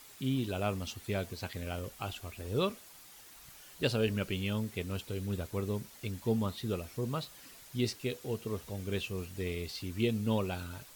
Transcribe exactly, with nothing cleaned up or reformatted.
y la alarma social que se ha generado a su alrededor. Ya sabéis mi opinión, que no estoy muy de acuerdo en cómo han sido las formas, y es que otros congresos de, si bien no la